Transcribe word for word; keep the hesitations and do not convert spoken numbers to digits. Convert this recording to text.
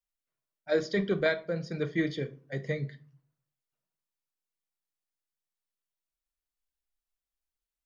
I'll stick to backpens in the future, I think.